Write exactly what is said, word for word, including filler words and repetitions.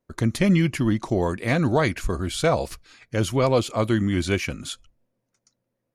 continued to record and write for herself as well as other musicians.